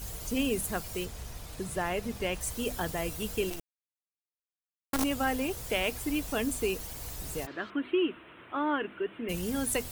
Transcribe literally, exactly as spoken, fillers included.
مجھے اس ہفتے زائد ٹیکس کی ادائیگی کے لیے ہونے والے ٹیکس ری فنڈ سے زیادہ خوشی اور کچھ نہیں ہو سکتی۔